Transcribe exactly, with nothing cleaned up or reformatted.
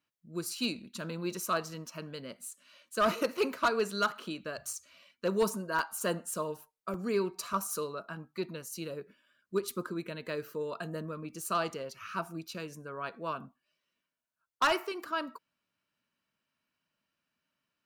was huge. I mean, we decided in ten minutes. So I think I was lucky that there wasn't that sense of a real tussle and goodness, you know, which book are we going to go for? And then when we decided, have we chosen the right one? I think I'm